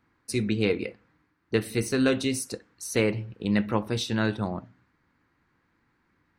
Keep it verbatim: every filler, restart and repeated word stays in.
behavior, the physiologist said in a professional tone.